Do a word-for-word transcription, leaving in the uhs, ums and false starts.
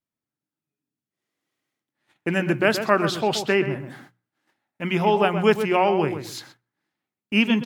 And then the best part of this whole statement, and behold, I'm with you always, even